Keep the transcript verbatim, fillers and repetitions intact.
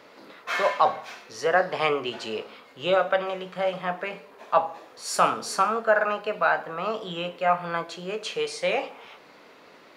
तो अब ज़रा ध्यान दीजिए, ये अपन ने लिखा है यहाँ पे अब सम सम करने के बाद में ये क्या होना चाहिए, छः से